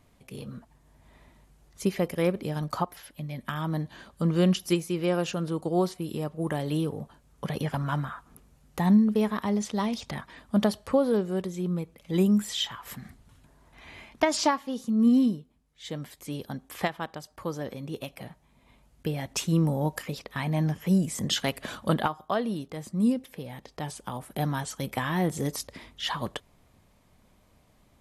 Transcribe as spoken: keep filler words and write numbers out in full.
geben. Sie vergräbt ihren Kopf in den Armen und wünscht sich, sie wäre schon so groß wie ihr Bruder Leo oder ihre Mama. Dann wäre alles leichter und das Puzzle würde sie mit links schaffen. »Das schaffe ich nie«, schimpft sie und pfeffert das Puzzle in die Ecke. Beatimo kriegt einen Riesenschreck und auch Olli, das Nilpferd, das auf Emmas Regal sitzt, schaut